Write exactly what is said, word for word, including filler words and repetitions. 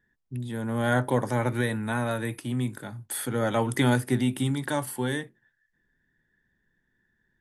Yo no me voy a acordar de nada de química. Pero la última vez que di química fue